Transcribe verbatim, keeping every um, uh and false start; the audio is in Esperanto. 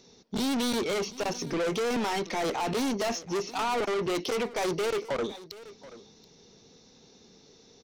Ili estas gregemaj kaj aviĝas ĝis aro de kelkaj dekoj.